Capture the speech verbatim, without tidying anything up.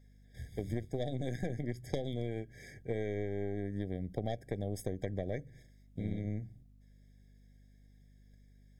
wirtualny, wirtualny nie wiem, pomadkę na usta i tak dalej.